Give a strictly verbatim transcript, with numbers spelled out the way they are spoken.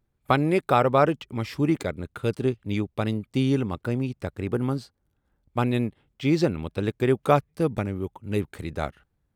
پنٛنہِ کارٕبارٕچ مشہوٗری کرنہٕ خٲطرٕ نِیِو پنٕنۍ تیٖل مقٲمی تقریبن منٛز، پنٛنٮ۪ن چیزن متعلق کٔرِو کتھ تہٕ بنٲوِو نٔوۍ خٔریٖدار۔